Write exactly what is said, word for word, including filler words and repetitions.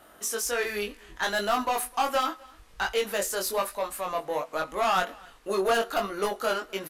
Mister Soiri, and a number of other uh, investors who have come from abroad. We welcome local investors.